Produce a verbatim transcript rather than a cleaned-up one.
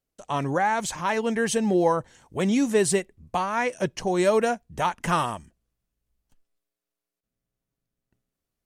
on R A Vs, Highlanders, and more when you visit buy a toyota dot com.